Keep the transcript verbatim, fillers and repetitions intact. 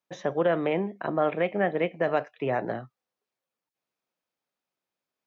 segurament amb el regne grec de Bactriana.